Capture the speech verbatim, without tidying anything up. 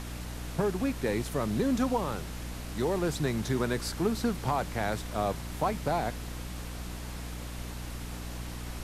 Heard weekdays from noon to one. You're listening to an exclusive podcast of Fight Back